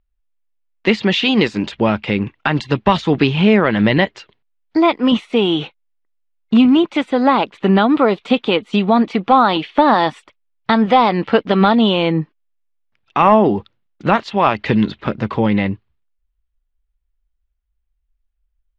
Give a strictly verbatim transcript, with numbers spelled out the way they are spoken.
This machine isn't working, and the bus will be here in a minute. Let me see. You need to select the number of tickets you want to buy first, and then put the money in. Oh, that's why I couldn't put the coin in.